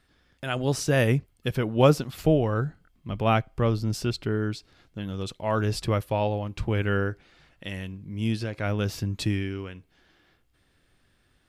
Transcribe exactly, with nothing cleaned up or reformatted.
And I will say, if it wasn't for my Black brothers and sisters, you know, those artists who I follow on Twitter and music I listen to, and